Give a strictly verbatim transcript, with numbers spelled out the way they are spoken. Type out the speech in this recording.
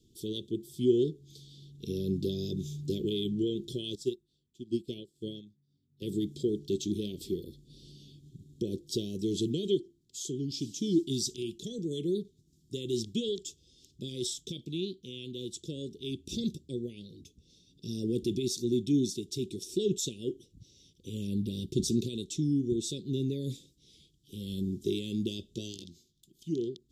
fill up with fuel, and um, that way it won't cause it to leak out from every port that you have here. But uh, there's another solution too, is a carburetor that is built by a company, and uh, it's called a pump around. Uh, what they basically do is they take your floats out and uh, put some kind of tube or something in there, and they end up uh, fuel